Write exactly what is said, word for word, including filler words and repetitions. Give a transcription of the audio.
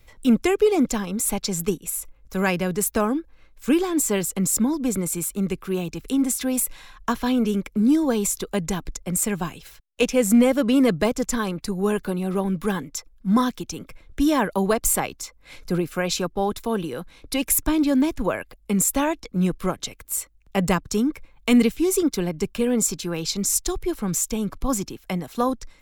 In turbulent times such as these, to ride out the storm, freelancers and small businesses in the creative industries are finding new ways to adapt and survive. It has never been a better time to work on your own brand, marketing, P R or website, to refresh your portfolio, to expand your network and start new projects. Adapting and refusing to let the current situation stop you from staying positive and afloat